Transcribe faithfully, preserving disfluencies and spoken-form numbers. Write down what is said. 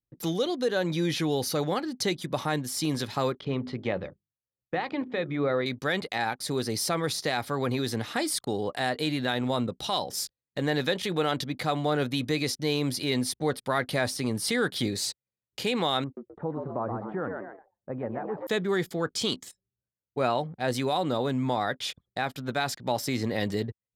It's a little bit unusual, so I wanted to take you behind the scenes of how it came together. Back in February, Brent Axe, who was a summer staffer when he was in high school at eighty-nine point one The Pulse, and then eventually went on to become one of the biggest names in sports broadcasting in Syracuse, came on, told us about his journey. Again, that was February fourteenth. Well, as you all know, in March, after the basketball season ended,